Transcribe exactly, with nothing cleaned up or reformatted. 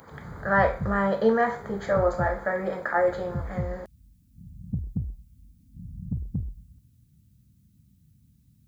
Like my A Math teacher was like very encouraging and